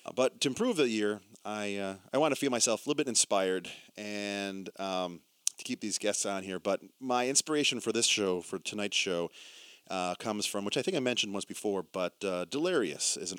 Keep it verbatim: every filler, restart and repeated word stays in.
Uh, but to improve the year, I uh, I want to feel myself a little bit inspired and um, to keep these guests on here. But my inspiration for this show, for tonight's show, uh, comes from, which I think I mentioned once before, but uh, Delirious is an